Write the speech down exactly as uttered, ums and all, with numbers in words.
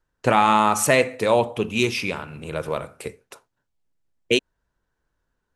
tra sette, otto, dieci anni la tua racchetta.